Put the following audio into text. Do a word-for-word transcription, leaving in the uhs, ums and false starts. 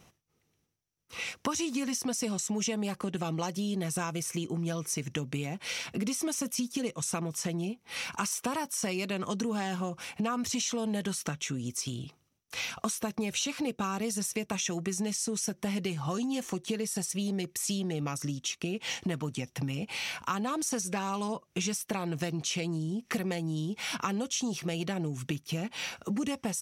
Pořídili jsme si ho s mužem jako dva mladí nezávislí umělci v době, kdy jsme se cítili osamoceni a starat se jeden o druhého nám přišlo nedostačující. Ostatně všechny páry ze světa showbiznesu se tehdy hojně fotily se svými psími mazlíčky nebo dětmi a nám se zdálo, že stran venčení, krmení a nočních mejdanů v bytě bude pes